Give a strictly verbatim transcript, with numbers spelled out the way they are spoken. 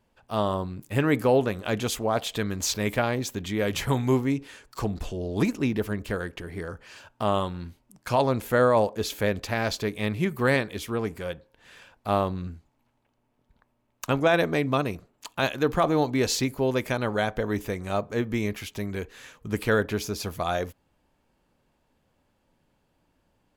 Um, Henry Golding, I just watched him in Snake Eyes, the G I. Joe movie. Completely different character here. Um, Colin Farrell is fantastic, and Hugh Grant is really good. Um, I'm glad it made money. I, there probably won't be a sequel. They kind of wrap everything up. It'd be interesting to with the characters that survive.